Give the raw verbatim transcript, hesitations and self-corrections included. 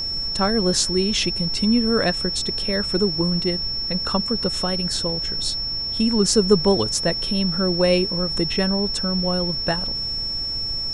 Tirelessly, she continued her efforts to care for the wounded and comfort the fighting soldiers, heedless of the bullets that came her way or of the general turmoil of battle.